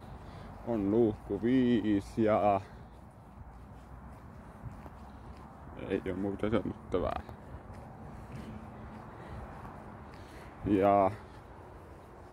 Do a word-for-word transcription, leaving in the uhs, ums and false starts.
On luukku viisi ja ei ole muuta sanottavaa. Ja